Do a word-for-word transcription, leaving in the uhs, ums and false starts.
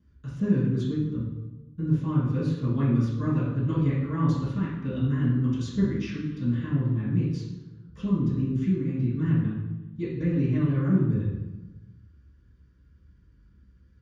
A third was with them, and the five of us, for Weymouth's brother had not yet grasped the fact that a man and not a spirit shrieked and howled in our midst, clung to the infuriated madman, yet barely held our own with him.